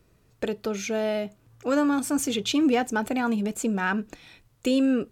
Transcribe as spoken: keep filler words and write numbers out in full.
pretože uvedomila som si, že čím viac materiálnych vecí mám, tým